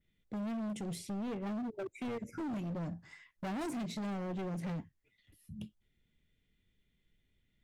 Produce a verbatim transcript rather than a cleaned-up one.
的一名主席，然后我去蹭了一顿，晚上才吃到的这个菜。